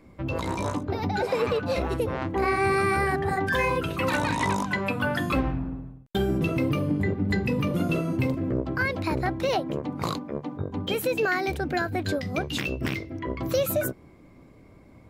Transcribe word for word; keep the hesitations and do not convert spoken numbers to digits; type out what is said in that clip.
I'm Peppa Pig. This is my little brother George. This is